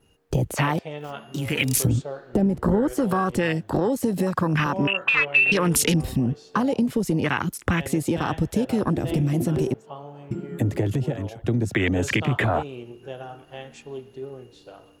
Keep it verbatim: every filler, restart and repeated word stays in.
der Zeit ihre Impfen. Damit große Worte große Wirkung haben. Wir uns impfen. Alle Infos in Ihrer Arztpraxis, Ihrer Apotheke und auf gemeinsam geimpft. Entgeltliche Einschaltung des B M S G P K.